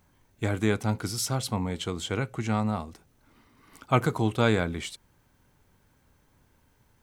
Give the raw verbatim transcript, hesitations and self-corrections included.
Yerde yatan kızı sarsmamaya çalışarak kucağına aldı. Arka koltuğa yerleşti.